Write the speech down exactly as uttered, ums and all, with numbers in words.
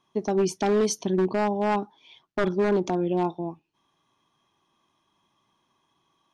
eta biztanlez trinkoagoa orduan eta beroagoa.